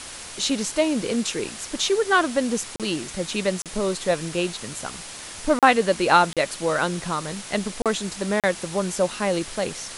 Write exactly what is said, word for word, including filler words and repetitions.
She disdained intrigues, but she would not have been displeased had she been supposed to have engaged in some, provided that the objects were uncommon, and proportioned to the merits of one so highly placed.